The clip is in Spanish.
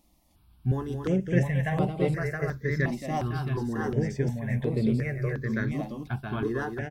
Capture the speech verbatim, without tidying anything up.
Monitor presentaba temas especializados como negocios, entretenimiento, salud, actualidad,